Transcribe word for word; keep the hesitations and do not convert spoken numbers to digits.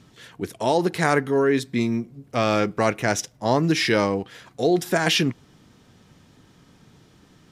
with all the categories being uh, broadcast on the show, old-fashioned